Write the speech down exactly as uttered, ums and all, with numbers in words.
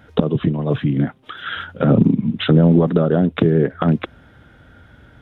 fino alla fine. Um, se andiamo a guardare anche, anche